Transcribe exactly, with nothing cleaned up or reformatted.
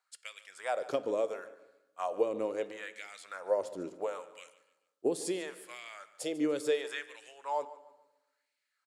Pelicans. They got a couple other uh, well-known N B A guys on that roster as well. But we'll see if uh, Team U S A is able to hold on